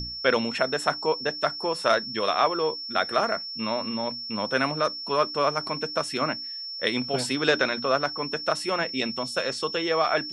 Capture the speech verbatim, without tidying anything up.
pero muchas de, esas de estas cosas yo las hablo la clara, no, no, no tenemos la, todas las contestaciones, es imposible sí. tener todas las contestaciones y entonces eso te lleva al